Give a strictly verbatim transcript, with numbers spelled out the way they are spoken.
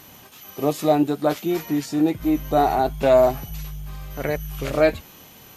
Terus lanjut lagi di sini kita ada red red